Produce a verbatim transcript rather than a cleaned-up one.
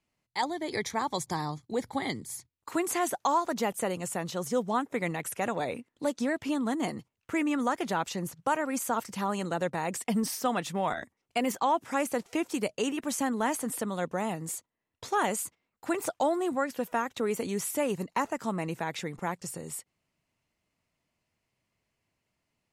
Elevate your travel style with Quince. Quince has all the jet-setting essentials you'll want for your next getaway, like European linen, premium luggage options, buttery soft Italian leather bags, and so much more. And is all priced at fifty to eighty percent less than similar brands. Plus, Quince only works with factories that use safe and ethical manufacturing practices.